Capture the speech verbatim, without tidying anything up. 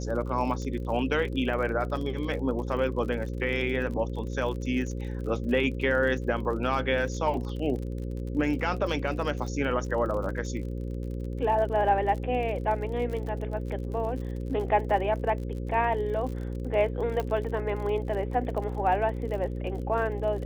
el Oklahoma City Thunder, y la verdad también me, me gusta ver Golden State, Boston Celtics, los Lakers, Denver Nuggets. So, uh, me encanta, me encanta, me fascina el básquetbol, la verdad que sí. Claro, claro, la verdad que también a mí me encanta el básquetbol, me encantaría practicarlo, que es un deporte también muy interesante, como jugarlo así de vez en cuando,